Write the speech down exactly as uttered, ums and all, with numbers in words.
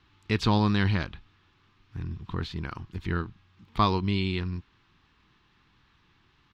It's all in their head. And, of course, you know, if you follow me and